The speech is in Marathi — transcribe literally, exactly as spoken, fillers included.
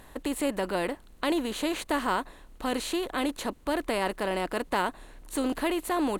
मातीचे दगड आणि विशेषतः फरशी आणि छप्पर तयार करण्याकरता चुनखडीचा मोठा